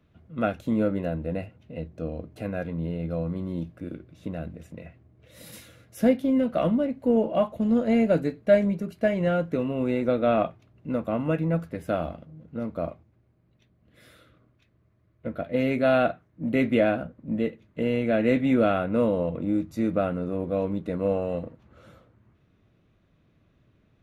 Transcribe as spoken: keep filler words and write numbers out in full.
まあ金曜日なんでね、えっと、キャナルに映画を見に行く日なんですね。最近なんかあんまりこう、あ、この映画絶対見ときたいなって思う映画が、なんかあんまりなくてさ、なんか、なんか映画レビュアー、で映画レビュアーの YouTuber の動画を見ても、